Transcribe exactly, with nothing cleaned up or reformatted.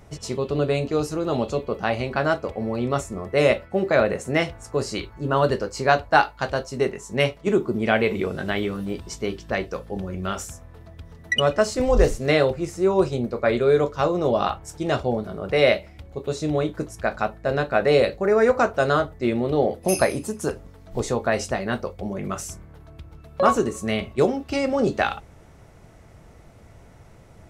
仕事の勉強するのもちょっと大変かなと思いますので、今回はですね、少し今までと違った形でですね、ゆるく見られるような内容にしていきたいと思います。私もですね、オフィス用品とかいろいろ買うのは好きな方なので、今年もいくつか買った中で、これは良かったなっていうものを今回いつつご紹介したいなと思います。まずですね、よんケー モニター。